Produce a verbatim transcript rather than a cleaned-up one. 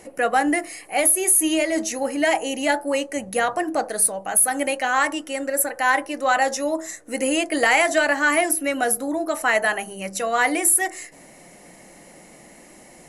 प्रबंध S E C L Johilla area को एक ज्ञापन पत्र सौंपा। संघ ने कहा कि केंद्र सरकार के द्वारा जो विधेयक लाया जा रहा है उसमें मजदूरों का फायदा नहीं है। चौवालीस